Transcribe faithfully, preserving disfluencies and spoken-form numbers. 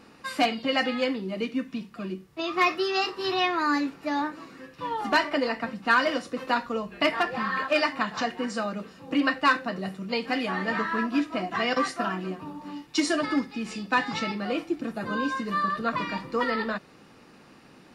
Sempre la beniamina dei più piccoli. Mi fa divertire molto. Sbarca nella capitale lo spettacolo Peppa Pig e la caccia al tesoro, prima tappa della tournée italiana dopo Inghilterra e Australia. Ci sono tutti i simpatici animaletti protagonisti del fortunato cartone animato.